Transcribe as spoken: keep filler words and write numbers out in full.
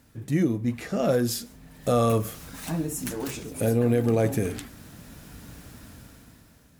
do because of I listen to worship. I don't ever like to